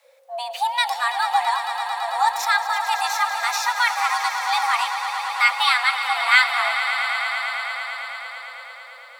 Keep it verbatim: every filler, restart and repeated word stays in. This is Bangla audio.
বিভিন্ন ধর্মগুলো বোধ সম্পর্কে যেসব হাস্যকর ধারণা তুলে ধরে তাতে আমার খুব রাগ হয়।